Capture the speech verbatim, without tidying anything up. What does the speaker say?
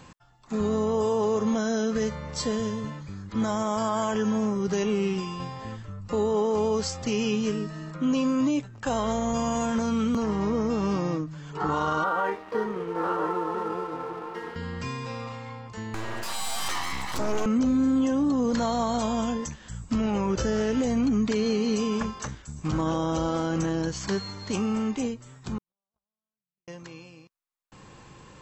ഓർമ്മ വെച്ച് നാൾ മുതൽ പോസ്തിയിൽ നിന്നെ കാണുന്നു, വാഴ്ത്തുന്നു. അഞ്ഞു നാൾ മുതലെന്റെ മാനസത്തിന്റെ